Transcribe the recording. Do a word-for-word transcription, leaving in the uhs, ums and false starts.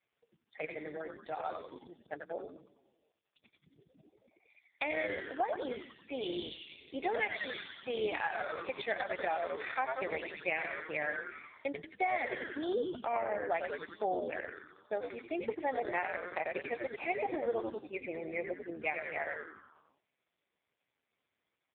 type in the word dog, simple. And what you see, you don't actually see a picture of a dog populate down here. Instead, these are like folders. So if you think of them in that respect, because it can get a little confusing when you're looking down here.